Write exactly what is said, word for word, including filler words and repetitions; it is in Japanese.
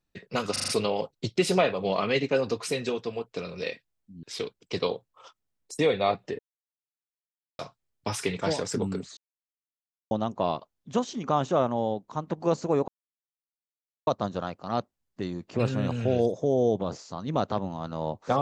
なんかその、言ってしまえばもうアメリカの独占場と思ってたので、うん。しょけど、強いなって、バスケに関してはすごく。もうなんか、女子に関しては、あの、監督がすごい良かったんじゃないかなっていう気はしますね。ホーバスさん。今多分あの、